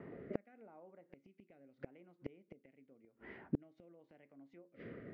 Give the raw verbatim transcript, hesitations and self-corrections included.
destacar la obra específica de los galenos de este territorio. No solo se reconoció